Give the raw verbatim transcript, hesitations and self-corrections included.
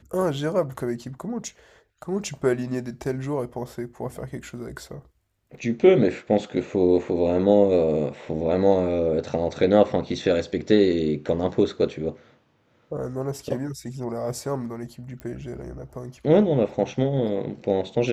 Ingérable comme équipe. Comment tu, comment tu peux aligner des tels joueurs et penser pouvoir faire quelque chose avec ça? Tu peux, mais je pense qu'il faut, faut vraiment, euh, faut vraiment euh, être un entraîneur, enfin, qui se fait respecter et qu'on impose, quoi, tu vois. Ouais, non, là, ce qui est bien, c'est qu'ils ont l'air assez humbles dans l'équipe du P S G. Là, il n'y en a pas un qui Ouais, parle. non, là, franchement, euh, pour l'instant,